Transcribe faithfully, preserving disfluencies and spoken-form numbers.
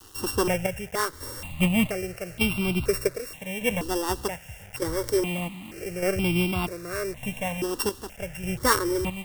La vastità dovuta all'incantesimo di queste tre streghe, ma dall'altra c'è anche una enorme vena romantica, una certa fragilità nel